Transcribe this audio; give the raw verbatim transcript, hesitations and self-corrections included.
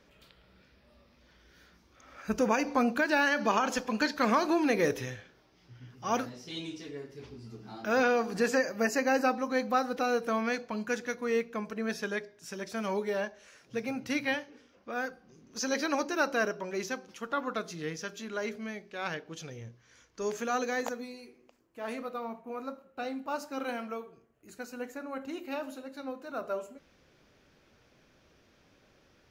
तो भाई पंकज आए हैं बाहर से। पंकज कहाँ घूमने गए थे? और ऐसे ही नीचे गए थे कुछ दुकान। जैसे वैसे गाइस आप लोग को एक बात बता देता हूँ मैं, पंकज का कोई एक कंपनी में सिलेक्ट सिलेक्शन हो गया है, लेकिन ठीक है सिलेक्शन होते रहता है। पंकज ये सब छोटा मोटा चीज़ है, ये सब चीज़ लाइफ में क्या है, कुछ नहीं है। तो फिलहाल गाइस अभी क्या ही बताऊँ आपको, मतलब टाइम पास कर रहे हैं हम लोग। इसका सिलेक्शन हुआ, ठीक है, वो सिलेक्शन होते रहता है उसमें।